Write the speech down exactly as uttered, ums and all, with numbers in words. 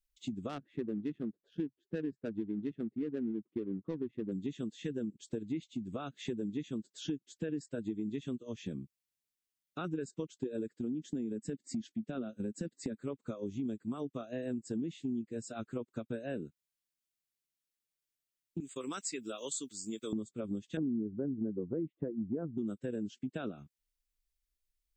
dwa siedemdziesiąt trzy czterysta dziewięćdziesiąt jeden lub kierunkowy siedemdziesiąt siedem czterdzieści dwa siedemdziesiąt trzy czterysta dziewięćdziesiąt osiem. Adres poczty elektronicznej recepcji szpitala recepcja kropka ozimek małpa e m c myślnik s a kropka p l. Informacje dla osób z niepełnosprawnościami niezbędne do wejścia i wjazdu na teren szpitala.